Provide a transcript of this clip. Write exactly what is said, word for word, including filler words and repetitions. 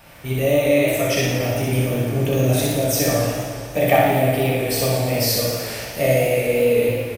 facendo un attimino il punto della situazione per capire anche io che sono messo. Eh,